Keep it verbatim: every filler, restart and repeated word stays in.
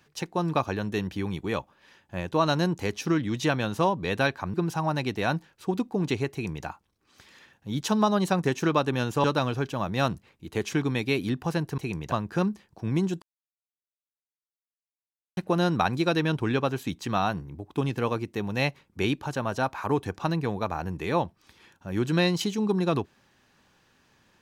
채권과 관련된 비용이고요. 에, 또 하나는 대출을 유지하면서 매달 감금 상환액에 대한 소득공제 혜택입니다. 이천만 원 이상 대출을 받으면서 저당을 설정하면 이 대출 금액의 일 퍼센트 혜택입니다. 그만큼 국민주택 채권은 만기가 되면 돌려받을 수 있지만 목돈이 들어가기 때문에 매입하자마자 바로 되파는 경우가 많은데요. 요즘엔 시중금리가 높